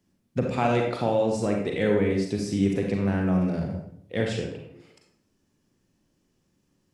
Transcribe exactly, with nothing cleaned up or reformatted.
The pilot calls like the airways to see if they can land on the airstrip.